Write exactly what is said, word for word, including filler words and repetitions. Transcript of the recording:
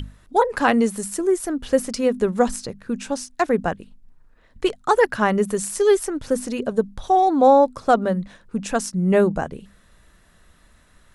One kind is the silly simplicity of the rustic who trusts everybody. The other kind is the silly simplicity of the Pall Mall clubman who trusts nobody.